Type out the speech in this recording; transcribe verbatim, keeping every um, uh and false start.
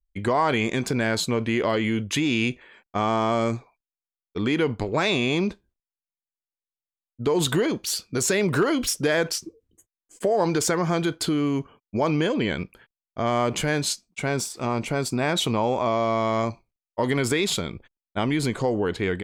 Drugati International, D R U G. Uh, the leader blamed those groups, the same groups that formed the seven hundred to one million uh, trans trans uh, transnational uh, organization. Now, I'm using code words here.